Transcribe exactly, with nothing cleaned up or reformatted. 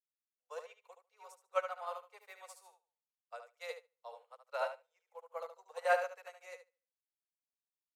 ಬರೀ ಕೊಟ್ಟಿ ವಸ್ತುಗಳನ್ನ ಮಾರೋಕೆ ಫೇಮಸ್ಸು. ಅದಕ್ಕೆ ಅವನ ಹತ್ರ ನೀರ್ ಕೊಡ್ಕೊಳ್ಳಕ್ಕೂ ಭಯ ಆಗತ್ತೆ ನಂಗೆ.